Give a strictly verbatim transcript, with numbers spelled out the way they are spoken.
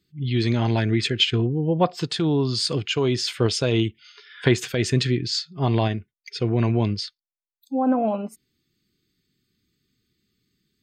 using online research tool. What's the tools of choice for, say, face-to-face interviews online? So one-on-ones. One-on-ones.